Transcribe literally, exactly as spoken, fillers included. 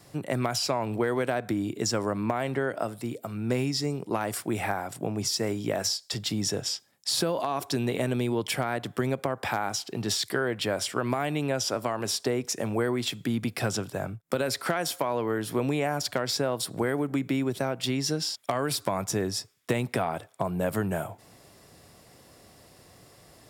And my song, Where Would I Be, is a reminder of the amazing life we have when we say yes to Jesus. So often the enemy will try to bring up our past and discourage us, reminding us of our mistakes and where we should be because of them. But as Christ followers, when we ask ourselves, where would we be without Jesus? Our response is, thank God, I'll never know.